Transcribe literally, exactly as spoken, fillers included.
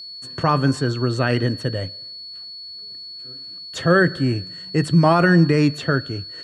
provinces reside in today? Turkey. It's modern-day Turkey.